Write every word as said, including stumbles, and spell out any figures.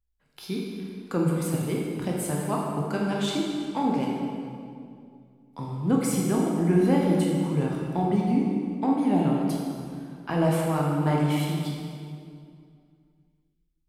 qui, comme vous le savez, prête sa voix au code marché anglais. En Occident, le vert est une couleur ambiguë, ambivalente, à la fois maléfique